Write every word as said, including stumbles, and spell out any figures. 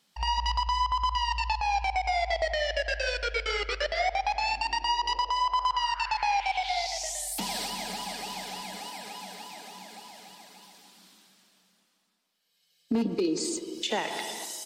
Mid bass check.